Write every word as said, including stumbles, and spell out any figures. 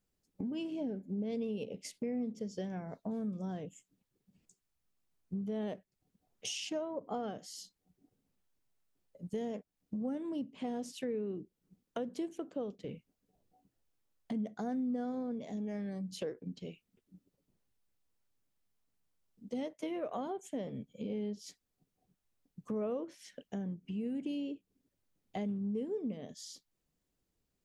we have many experiences in our own life that show us that when we pass through a difficulty, an unknown and an uncertainty, that there often is growth and beauty and newness